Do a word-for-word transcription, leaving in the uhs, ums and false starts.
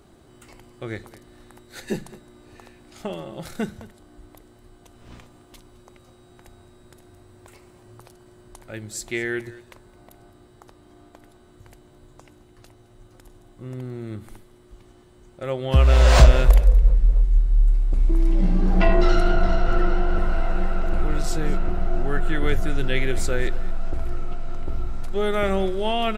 Okay. Oh. I'm scared. Hmm. I don't wanna. What does it say? Work your way through the negative site. But I don't wanna.